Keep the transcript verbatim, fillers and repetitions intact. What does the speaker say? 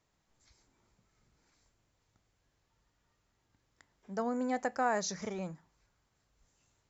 да у меня такая же хрень